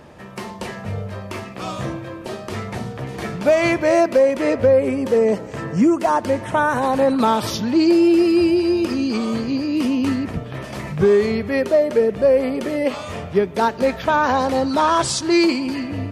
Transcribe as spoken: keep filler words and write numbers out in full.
Baby, baby, baby, you got me crying in my sleep. Baby, baby, baby, you got me crying in my sleep.